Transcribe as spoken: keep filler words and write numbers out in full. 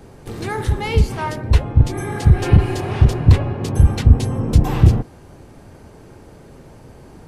Burgemeester!